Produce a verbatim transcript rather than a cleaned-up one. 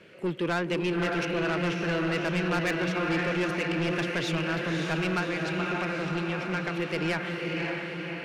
cultural de mil metros cuadrados, pero donde también va a haber dos auditorios de quinientas personas, donde también va a haber espacio para los niños, una cafetería.